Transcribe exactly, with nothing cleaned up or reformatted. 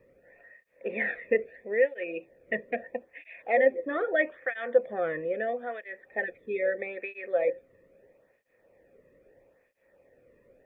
Yeah, it's really, and it's not like frowned upon. You know how it is kind of here, maybe like